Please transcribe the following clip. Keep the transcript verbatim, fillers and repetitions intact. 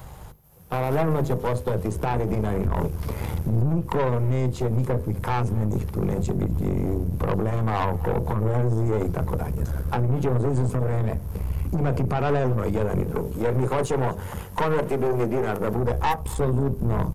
Paralelno će postojati stari dinar i novi. Niko neće, nikakvih kaznenih, tu neće biti problema oko konverzije i tako dalje. Ali mi ćemo za izvjesno vreme imati paralelno jedan i drugi. Jer mi hoćemo konvertibilni dinar da bude apsolutno